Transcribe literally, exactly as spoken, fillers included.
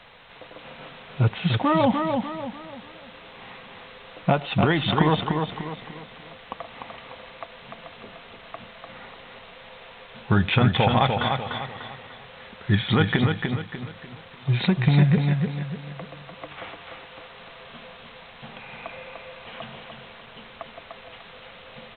That's a squirrel. squirrel. That's a brave squirrel. squirrel. We're gentle hawk. He's looking. looking. He's looking.